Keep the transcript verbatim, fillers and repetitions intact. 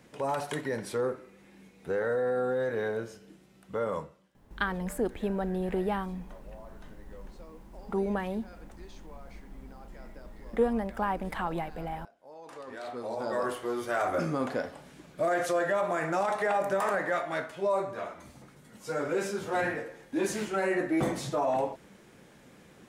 Plastic insert. There it is. Boom. อ่านหนังสือพิมพ์วันนี้หรือยังรู้ไหมเรื่องนั้นกลายเป็นข่าวใหญ่ไปแล้ว Yeah, all garbage disposals have it. Okay. All right, so I got my knockout done. I got my plug done. So this is ready to this is ready to be installed.